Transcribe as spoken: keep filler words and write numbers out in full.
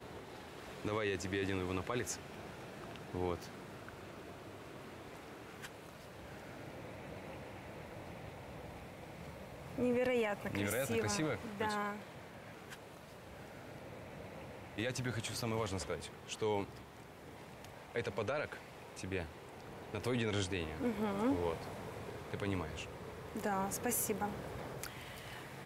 Давай я тебе одену его на палец. Вот. Невероятно красиво. Невероятно красиво? Да. И я тебе хочу самое важное сказать, что это подарок тебе на твой день рождения. Угу. Вот. Ты понимаешь? Да, спасибо.